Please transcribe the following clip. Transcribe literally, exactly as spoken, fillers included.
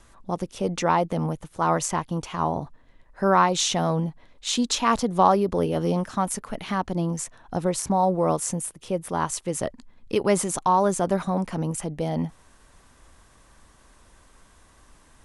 while the kid dried them with the flour-sacking towel. Her eyes shone. She chatted volubly of the inconsequent happenings of her small world since the kid's last visit. It was as all his other homecomings had been.